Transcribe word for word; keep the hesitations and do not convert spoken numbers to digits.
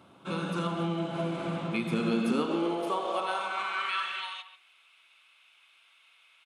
لتبتغوا فضلا